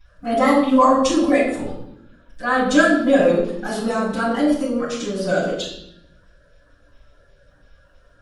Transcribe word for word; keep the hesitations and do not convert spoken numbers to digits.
My land, you are too grateful, but I don't know as we have done anything much to deserve it.